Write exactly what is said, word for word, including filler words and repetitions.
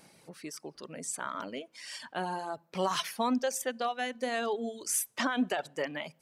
u fiskulturnoj sali, plafon da se dovede u standarde neke.